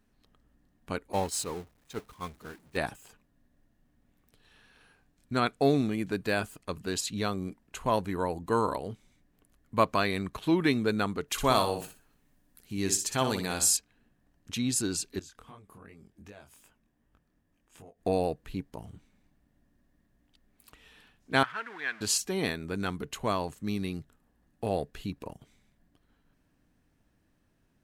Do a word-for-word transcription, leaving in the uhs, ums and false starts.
but also to conquer death. Not only the death of this young twelve-year-old girl, but by including the number twelve, he is telling us Jesus is conquering death for all people. Now, how do we understand the number twelve meaning all people?